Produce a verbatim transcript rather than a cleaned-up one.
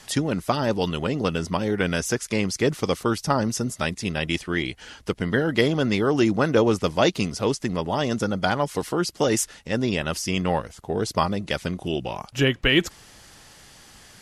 two and five, while New England is mired in a six-game skid for the first time since nineteen ninety-three. The premier game in the early window is the Vikings hosting the Lions in a battle for first place in the N F C North. Correspondent Gethin Coolbaugh. Jake Bates.